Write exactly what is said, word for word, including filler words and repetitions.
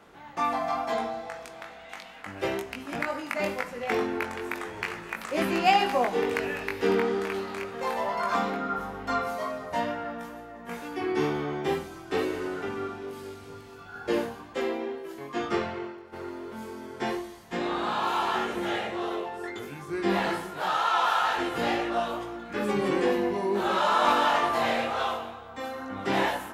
You know he's able today. Is he able?